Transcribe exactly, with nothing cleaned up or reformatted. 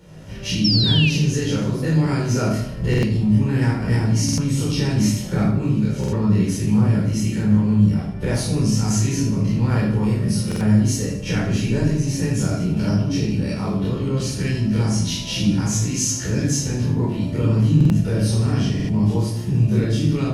Și în anii cincizeci a fost demoralizat de impunerea realismului socialist ca unică formă de exprimare artistică în România. Pe ascuns a scris în continuare poeme surrealiste și a câștigat existența din traducerile autorilor străini clasici și a scris cărți pentru copii, plămădind personaje cum a fost îndrăgitul